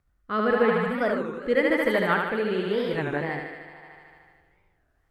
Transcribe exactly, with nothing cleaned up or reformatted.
அவர்கள் இருவரும் பிறந்த சில நாட்களிலேயே இறந்தனர்.